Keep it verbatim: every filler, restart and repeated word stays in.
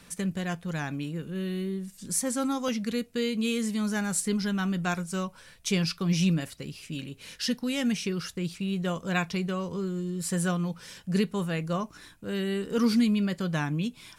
z temperaturami. Sezonowość grypy nie jest związana z tym, że mamy bardzo ciężką zimę w tej chwili. Szykujemy się już w tej chwili do, raczej do sezonu grypowego różnymi metodami,